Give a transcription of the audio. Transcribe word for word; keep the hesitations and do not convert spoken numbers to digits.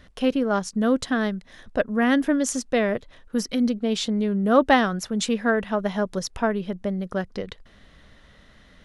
Katy lost no time, but ran for Missus Barrett, whose indignation knew no bounds when she heard how the helpless party had been neglected.